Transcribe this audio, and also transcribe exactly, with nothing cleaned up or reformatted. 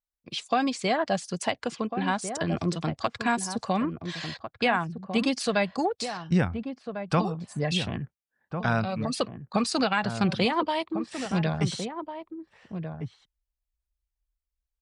Ich freue mich sehr, dass du Zeit gefunden hast, sehr, in unseren Podcast zu kommen. Podcast ja, zu kommen. Dir geht's soweit gut? Ja, ja. Dir geht's soweit Doch. gut. Sehr ja. schön. Doch. Äh, kommst, du, kommst du gerade äh, von Dreharbeiten? Kommst du gerade oder? von ich, Dreharbeiten? Oder? Ich,